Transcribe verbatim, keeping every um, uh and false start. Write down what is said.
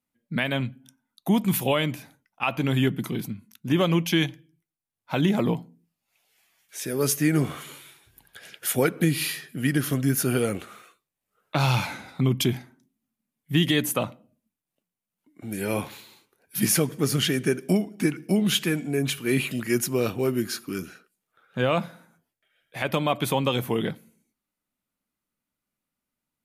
meinen guten Freund Atino hier begrüßen. Lieber Nucci, hallihallo. Servus Dino. Freut mich, wieder von dir zu hören. Ah, Nucci, wie geht's da? Ja, wie sagt man so schön, den, um, den Umständen entsprechend geht's mir halbwegs gut. Ja, heute haben wir eine besondere Folge.